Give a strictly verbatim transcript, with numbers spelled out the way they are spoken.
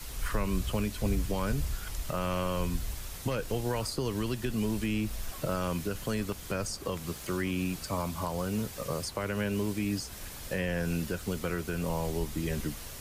from twenty twenty-one. Um, but overall, still a really good movie. Um, definitely the best of the three Tom Holland uh, Spider-Man movies, and definitely better than all of the Andrew